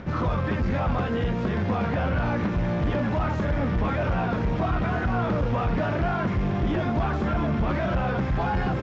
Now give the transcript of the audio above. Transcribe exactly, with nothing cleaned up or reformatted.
Хопить гаманите по горах, ебашим по горах, по горах, по горах, ебашим по горах.